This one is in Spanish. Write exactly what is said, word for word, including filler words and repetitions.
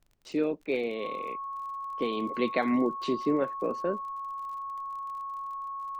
que, que implica muchísimas cosas.